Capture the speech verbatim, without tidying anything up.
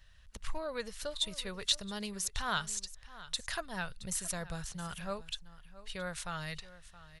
The poor were the filter through which the money was passed, to come out, Missus Arbuthnot hoped, purified.